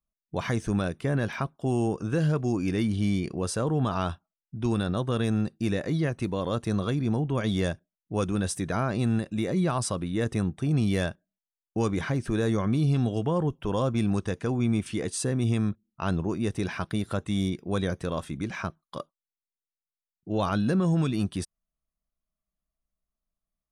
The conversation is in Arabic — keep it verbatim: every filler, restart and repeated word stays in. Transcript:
وحيثما كان الحق ذهبوا إليه وساروا معه دون نظر إلى أي اعتبارات غير موضوعية ودون استدعاء لأي عصبيات طينية، وبحيث لا يعميهم غبار التراب المتكوم في أجسامهم عن رؤية الحقيقة والاعتراف بالحق. وعلمهم الانكسار